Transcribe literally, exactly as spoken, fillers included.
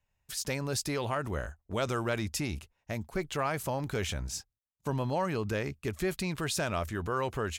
stainless steel hardware, weather-ready teak, and quick-dry foam cushions. For Memorial Day, get fifteen percent off your Burrow purchase